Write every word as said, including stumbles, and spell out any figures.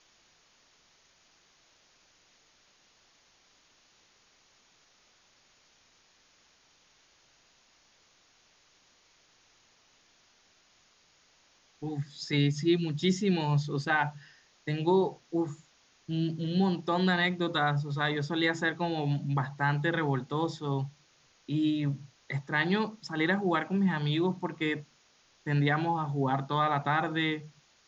Uf, sí, sí, muchísimos. O sea, tengo uf, un, un montón de anécdotas. O sea, yo solía ser como bastante revoltoso y extraño salir a jugar con mis amigos porque tendíamos a jugar toda la tarde